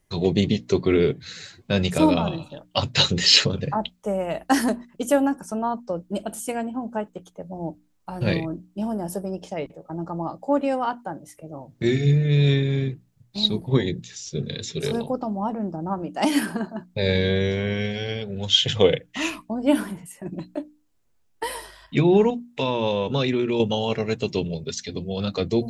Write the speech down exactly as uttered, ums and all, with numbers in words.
こうビビッとくる何かそうなんですがよ。あったんでしょうね。あって、一応なんかその後に私が日本帰ってきても、あはい。の日本に遊びに来たりとか、なんかまあ交流はあったんですけど、ええ、すえ、ごいですね、それは。そういうこともあるんだなみたいな。 ええ、面白い。面白いですよね。ヨーロッパ、まあいろいろ回られたと思うんですけども、なんかど